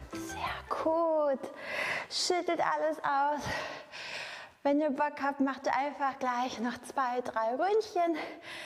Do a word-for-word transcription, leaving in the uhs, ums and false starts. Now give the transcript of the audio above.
Sehr gut. Schüttet alles aus. Wenn ihr Bock habt, macht ihr einfach gleich noch zwei, drei Ründchen.